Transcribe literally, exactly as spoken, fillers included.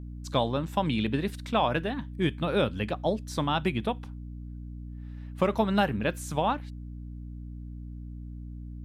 Skal en familiebedrift klare det uten å ødelegge alt som er bygget opp? For å komme nærmere et svar